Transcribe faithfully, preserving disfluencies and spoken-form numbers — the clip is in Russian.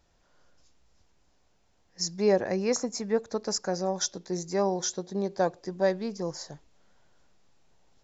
сбер а если тебе кто то сказал что ты сделал что то не так ты бы обиделся